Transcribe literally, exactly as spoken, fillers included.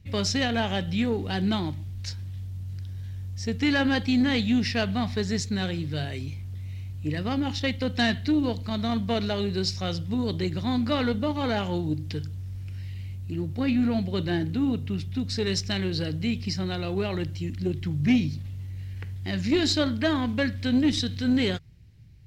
Passé à la radio à Nantes. C'était la matinée, Hugh Chaban faisait son arrivaille. Il avait marché tout un tour quand dans le bas de la rue de Strasbourg, des grands gars le bord à la route. Ils n'ont pas eu l'ombre d'un doute, tout tout que Célestin les a dit qui s'en alla voir le, le Toubi. Un vieux soldat en belle tenue se tenait